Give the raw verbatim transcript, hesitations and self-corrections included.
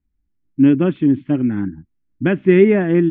نقدرش نستغنى عنها، بس هي